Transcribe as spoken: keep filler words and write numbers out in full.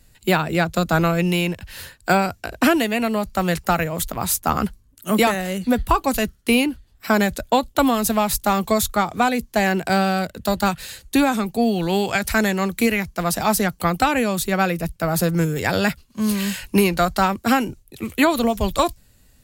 Ja, ja tota noin niin, äh, hän ei meinannut ottaa meiltä tarjousta vastaan. Okay. Ja me pakotettiin hänet ottamaan se vastaan, koska välittäjän ö, tota, työhön kuuluu, että hänen on kirjattava se asiakkaan tarjous ja välitettävä se myyjälle. Mm. Niin tota, hän joutui lopulta ottamaan.